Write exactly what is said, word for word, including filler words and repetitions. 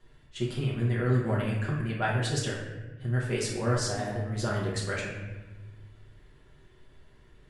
She came in the early morning accompanied by her sister, and her face wore a sad and resigned expression.